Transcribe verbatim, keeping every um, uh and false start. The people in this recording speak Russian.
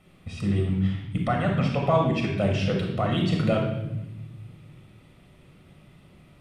населением. И понятно, что получит дальше этот политик, да,